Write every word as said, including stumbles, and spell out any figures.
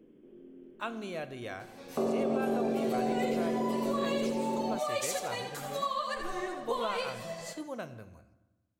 आंनि आदैया जेब्ला गावनि बारिनिफ्राय थाइजौ थफ्लासे बेग लाबोदोंमोन अब्ला आं सोमोनांदोंमोन।